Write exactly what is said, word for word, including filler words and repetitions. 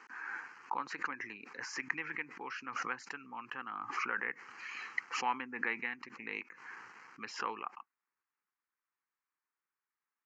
Consequently, a significant portion of western Montana flooded, forming the gigantic lake Missoula.